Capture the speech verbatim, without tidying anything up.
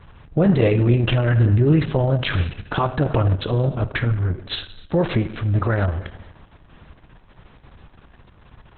One day we encountered a newly fallen tree, cocked up on its own upturned roots, four feet from the ground.